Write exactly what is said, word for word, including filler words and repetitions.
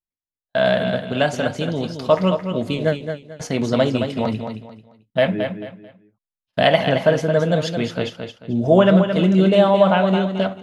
آه، كلها سنتين وتتخرج، وفي ناس هيبقوا زمايلي في المعيد، فاهم؟ فقال احنا الفرق سنه بينا مش كبير، وهو لما بيكلمني يقول لي يا عمر عامل ايه وبتاع،